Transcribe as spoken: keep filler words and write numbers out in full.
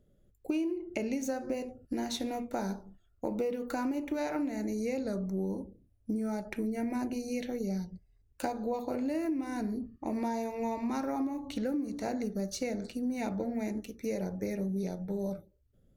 Queen Elizabeth National Park obedo ka ma itwero neno iye labwor nyo atunya ma giyito yat. Ka gwoko lee man omayo ngom ma romo kilomita alip acel ki mia abongwen ki pyera abiro wi aboro.